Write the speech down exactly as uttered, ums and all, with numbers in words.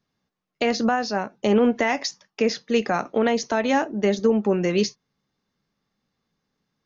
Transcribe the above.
Es basa en un text que explica una història des d'un punt de vista.